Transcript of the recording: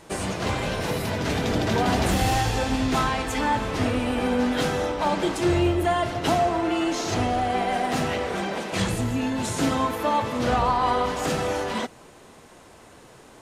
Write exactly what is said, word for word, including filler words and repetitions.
Whatever might have been, all the dreams that ponies share, because of you, Snowfall brought